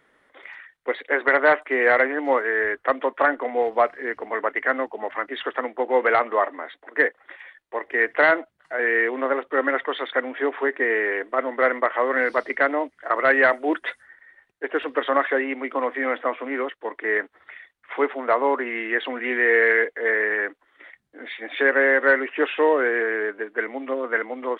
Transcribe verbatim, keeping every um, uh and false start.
Pues es verdad que ahora mismo eh, tanto Trump como, eh, como el Vaticano, como Francisco, están un poco velando armas. ¿Por qué? Porque Trump, eh, una de las primeras cosas que anunció fue que va a nombrar embajador en el Vaticano a Brian Burch. Este es un personaje ahí muy conocido en Estados Unidos porque fue fundador y es un líder, eh, sin ser religioso, eh, de, del mundo del mundo